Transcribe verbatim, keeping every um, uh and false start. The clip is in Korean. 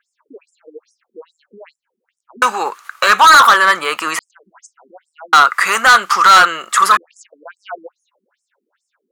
그리고 에보라 관련한 얘기 의사 아, 괜한 불안 조성